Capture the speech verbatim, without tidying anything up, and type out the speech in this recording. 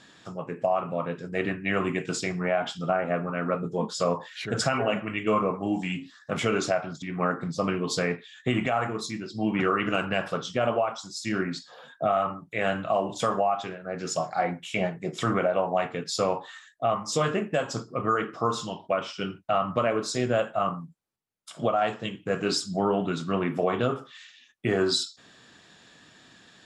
and what they thought about it. And they didn't nearly get the same reaction that I had when I read the book. So sure. It's kind of like when you go to a movie, I'm sure this happens to you, Mark, and somebody will say, hey, you got to go see this movie, or even on Netflix, you got to watch this series. Um, and I'll start watching it. And I just like, I can't get through it. I don't like it. So, um, so I think that's a, a very personal question. Um, but I would say that um, what I think that this world is really void of is